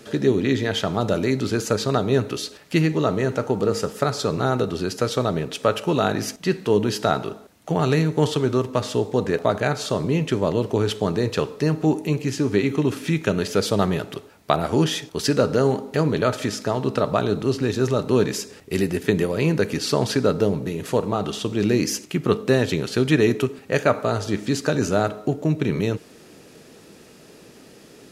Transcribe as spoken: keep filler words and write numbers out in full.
que deu origem à chamada Lei dos Estacionamentos, que regulamenta a cobrança fracionada dos estacionamentos particulares de todo o Estado. Com a lei, o consumidor passou a poder pagar somente o valor correspondente ao tempo em que seu veículo fica no estacionamento. Para Rush, o cidadão é o melhor fiscal do trabalho dos legisladores. Ele defendeu ainda que só um cidadão bem informado sobre leis que protegem o seu direito é capaz de fiscalizar o cumprimento